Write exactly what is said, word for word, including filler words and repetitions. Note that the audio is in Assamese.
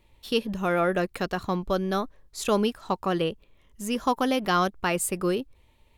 বিশেষ ধৰৰ দক্ষতাসম্পন্ন শ্ৰমিকসকলে যিসকলে গাঁৱত পাইছেগৈ